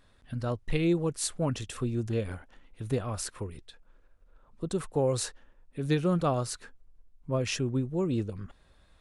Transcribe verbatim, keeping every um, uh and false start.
and I'll pay what's wanted for you there if they ask for it. But of course, if they don't ask, why should we worry them?